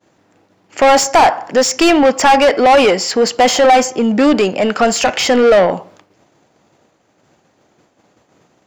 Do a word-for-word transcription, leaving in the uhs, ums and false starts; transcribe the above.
For a start, the scheme will target lawyers who specialize in building and construction law.